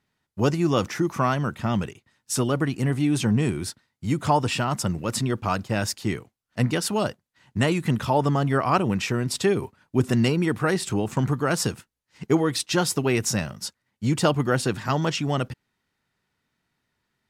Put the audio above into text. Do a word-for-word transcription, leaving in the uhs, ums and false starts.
Whether you love true crime or comedy, celebrity interviews or news, you call the shots on what's in your podcast queue. And guess what? Now you can call them on your auto insurance too with the Name Your Price tool from Progressive. It works just the way it sounds. You tell Progressive how much you want to pay.